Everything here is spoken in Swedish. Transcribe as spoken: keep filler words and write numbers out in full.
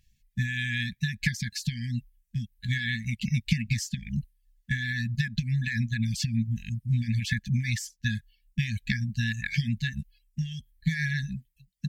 eh, Kazakstan och eh, Kirgizistan. Eh, det är de länderna som man har sett mest eh, ökad handel. Och eh,